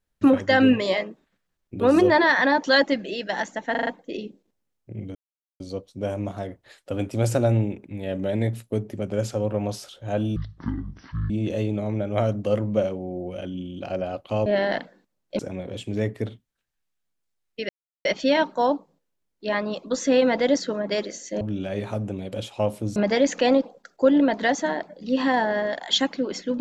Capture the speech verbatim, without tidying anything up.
مهتم يعني. المهم ان انا بالظبط. انا طلعت بايه بقى، استفدت ايه. بالظبط، ده اهم حاجه. طب انت مثلا، يعني بما انك كنت مدرسه بره مصر، هل في اي نوع من انواع الضرب او العقاب آه، ما يبقاش مذاكر؟ بيبقى فيها عقاب. يعني بص، هي مدارس ومدارس. لاي حد ما يبقاش حافظ؟ المدارس كانت كل مدرسة ليها شكل واسلوب